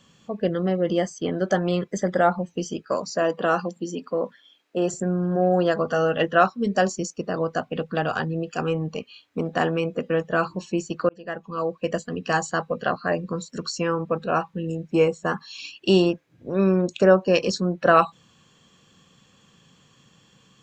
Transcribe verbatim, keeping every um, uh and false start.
o que no me vería haciendo también es el trabajo físico. O sea, el trabajo físico es muy agotador. El trabajo mental sí es que te agota, pero claro, anímicamente, mentalmente, pero el trabajo físico, llegar con agujetas a mi casa por trabajar en construcción, por trabajo en limpieza y mm, creo que es un trabajo